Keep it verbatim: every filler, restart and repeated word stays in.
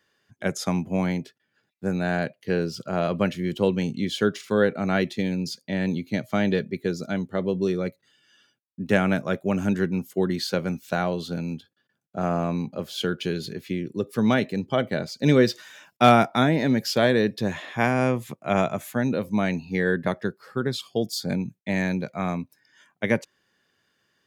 at some point than that, because uh, a bunch of you told me you searched for it on iTunes and you can't find it because I'm probably like down at like one hundred forty-seven thousand um, of searches if you look for Mike in podcasts. Anyways, uh, I am excited to have uh, a friend of mine here, Doctor Curtis Holtzen, and um, I got to